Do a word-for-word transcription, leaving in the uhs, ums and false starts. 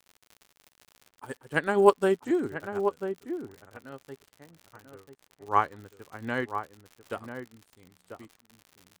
I, I don't know what they do. I don't know what they do. I don't know if they can kind of right in the ship. I know right in the ship. I know seems to be